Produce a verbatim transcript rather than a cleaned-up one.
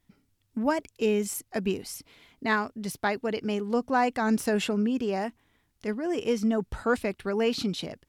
What is abuse? Now, despite what it may look like on social media, there really is no perfect relationship.